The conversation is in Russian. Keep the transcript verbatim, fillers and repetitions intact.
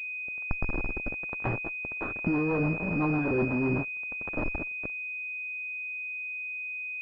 Фильм номер один.